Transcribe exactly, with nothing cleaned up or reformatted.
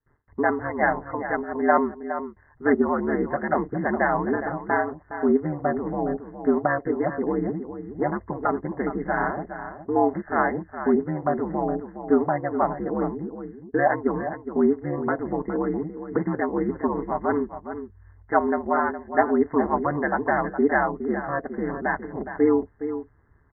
Năm hai nghìn không trăm hai mươi lăm, về dự hội nghị có các đồng chí lãnh đạo Lê Đặng Sang, Ủy viên Ban Thường vụ, Trưởng ban tuyên giáo thị ủy, Giám đốc Trung tâm Chính trị thị xã, Ngô Viết Hải, Ủy viên Ban Thường vụ, Trưởng ban Nhân phận thị ủy, Lê Anh Dũng, Ủy viên Ban Thường vụ thị ủy, Bí thư Đảng ủy phường Hòa Vinh. Trong năm qua, Đảng ủy phường Hòa Vinh đã lãnh đạo chỉ đạo triển khai thực hiện đạt mục tiêu